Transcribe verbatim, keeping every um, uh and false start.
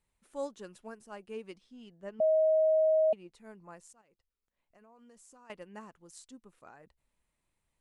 Fulgence, whence I gave it heed, then lady turned my sight, and on this side and that was stupefied.